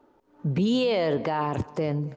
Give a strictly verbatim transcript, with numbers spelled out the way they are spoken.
Biergarten.